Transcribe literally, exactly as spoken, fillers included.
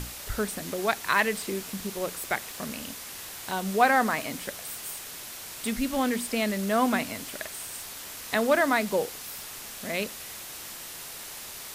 person, but what attitude can people expect from me? Um, what are my interests? Do people understand and know my interests? And what are my goals, right?